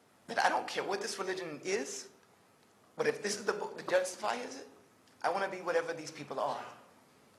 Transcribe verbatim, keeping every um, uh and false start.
that I don't care what this religion is, but if this is the book that justifies it, I want to be whatever these people are.